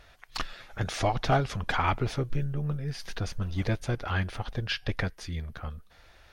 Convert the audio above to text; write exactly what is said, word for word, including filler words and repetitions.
Ein Vorteil von Kabelverbindungen ist, dass man jederzeit einfach den Stecker ziehen kann.